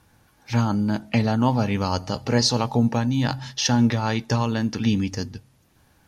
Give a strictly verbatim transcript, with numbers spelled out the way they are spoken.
Ran è la nuova arrivata presso la compagnia Shanghai Talent Limited.